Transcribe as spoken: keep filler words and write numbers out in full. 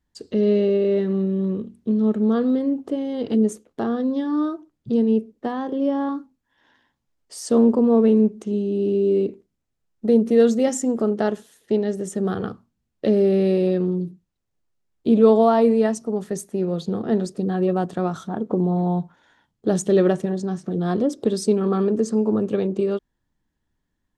Eh, normalmente en España y en Italia son como veinte veintidós días sin contar fines de semana. Em, y luego hay días como festivos, ¿no? En los que nadie va a trabajar, como las celebraciones nacionales, pero sí, normalmente son como entre veintidós.